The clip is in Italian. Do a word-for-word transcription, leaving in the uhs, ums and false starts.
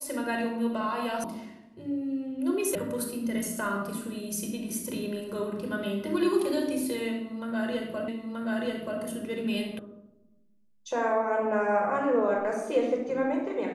se magari un mio bias. Mm, non mi sembrano posti interessanti sui siti di streaming ultimamente. Volevo chiederti se magari hai qualche, magari hai qualche suggerimento. Ciao Anna, allora sì, effettivamente mi è